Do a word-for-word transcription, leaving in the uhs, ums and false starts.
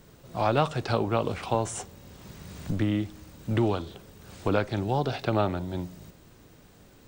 علاقة هؤلاء الأشخاص بدول، ولكن الواضح تماما من